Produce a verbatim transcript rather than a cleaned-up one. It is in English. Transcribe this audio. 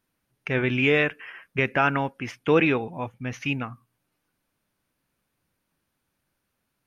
Cavaliere Gaetano Pistorio of Messina.